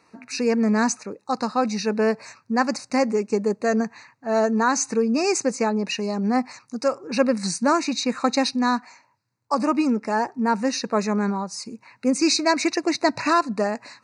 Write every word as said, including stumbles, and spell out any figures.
przyjemny nastrój. O to chodzi, żeby nawet wtedy, kiedy ten nastrój nie jest specjalnie przyjemny, no to żeby wznosić się chociaż na odrobinkę na wyższy poziom emocji. Więc jeśli nam się czegoś naprawdę